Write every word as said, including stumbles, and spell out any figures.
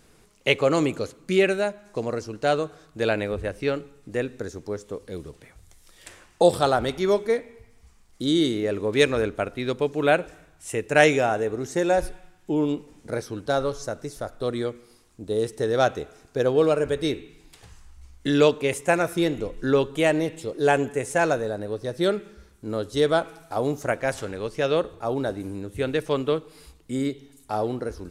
económicos pierda como resultado de la negociación del presupuesto europeo. Ojalá me equivoque y el Gobierno del Partido Popular se traiga de Bruselas un resultado satisfactorio de este debate. Pero vuelvo a repetir, lo que están haciendo, lo que han hecho, la antesala de la negociación, nos lleva a un fracaso negociador, a una disminución de fondos y a un resultado